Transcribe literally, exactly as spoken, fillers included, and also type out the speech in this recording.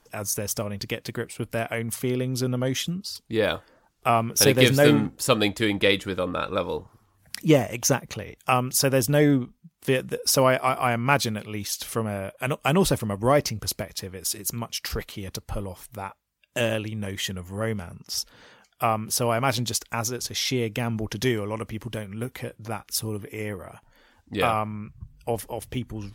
as they're starting to get to grips with their own feelings and emotions. Yeah. Um, so and it gives no... them something to engage with on that level. Yeah, exactly. Um, so there's no... So I, I, I imagine, at least from a... And, and also from a writing perspective, it's it's much trickier to pull off that early notion of romance. Um, so I imagine just as it's a sheer gamble to do, a lot of people don't look at that sort of era yeah. um, of, of people's